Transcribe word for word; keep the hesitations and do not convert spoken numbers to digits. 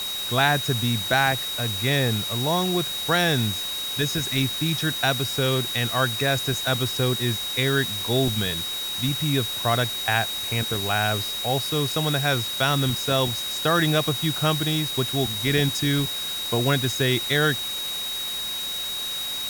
Glad to be back again, along with friends. This is a featured episode, and our guest this episode is Eric Goldman, V P of Product at Panther Labs. Also someone that has found themselves starting up a few companies, which we'll get into, but wanted to say, Eric,